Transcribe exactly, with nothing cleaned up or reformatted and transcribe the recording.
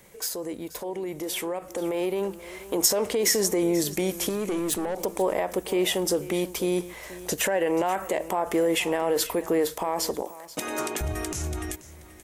so that you totally disrupt the mating. In some cases they use B T, they use multiple applications of B T to try to knock that population out as quickly as possible.